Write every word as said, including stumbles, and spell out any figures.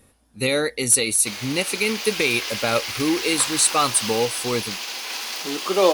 There is a significant debate about who is responsible for the